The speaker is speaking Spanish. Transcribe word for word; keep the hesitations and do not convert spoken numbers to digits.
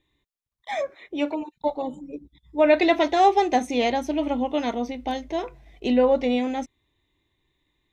Yo como un poco así. Bueno, que le faltaba fantasía, era solo frijol con arroz y palta y luego tenía una...